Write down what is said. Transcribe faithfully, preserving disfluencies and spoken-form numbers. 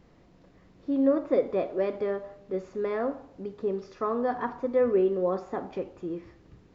he noted that whether the smell became stronger after the rain was subjective